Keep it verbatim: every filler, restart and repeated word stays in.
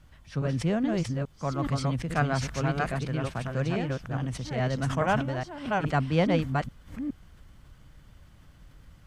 subvenciones, con lo que significan las políticas de las factorías, la necesidad de mejorar, y también hay